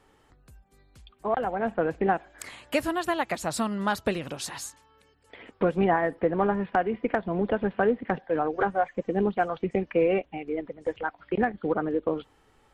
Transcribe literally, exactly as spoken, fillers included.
Hola, buenas tardes, Pilar. ¿Qué zonas de la casa son más peligrosas? Pues mira, tenemos las estadísticas, no muchas estadísticas, pero algunas de las que tenemos ya nos dicen que evidentemente es la cocina, que seguramente todos